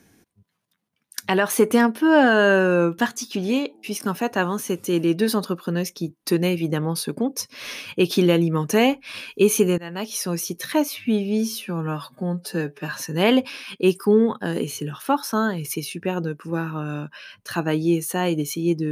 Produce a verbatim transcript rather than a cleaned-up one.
Alors c'était un peu, heu, particulier puisqu'en fait avant c'était les deux entrepreneuses qui tenaient évidemment ce compte et qui l'alimentaient et c'est des nanas qui sont aussi très suivies sur leur compte, heu, personnel et qui ont, heu et c'est leur force, hein et c'est super de pouvoir, heu, travailler ça et d'essayer de